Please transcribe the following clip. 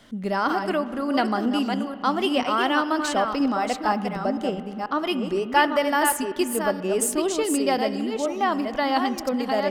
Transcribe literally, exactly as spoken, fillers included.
ಗ್ರಾಹಕರೊಬ್ರು ನಮ್ಮ ಅಂಗಡಿಲಿ ಅವರಿಗೆ ಆರಾಮಾಗಿ ಶಾಪಿಂಗ್ ಮಾಡಕ್ಕಾಗಿದ್ದ ಬಗ್ಗೆ, ಅವ್ರಿಗೆ ಬೇಕಾದ್ದೆಲ್ಲ ಸಿಕ್ಕಿದ್ರ ಬಗ್ಗೆ ಸೋಷಿಯಲ್ ಮೀಡಿಯಾದಲ್ಲಿ ಒಳ್ಳೆ ಅಭಿಪ್ರಾಯ ಹಂಚ್ಕೊಂಡಿದ್ದಾರೆ.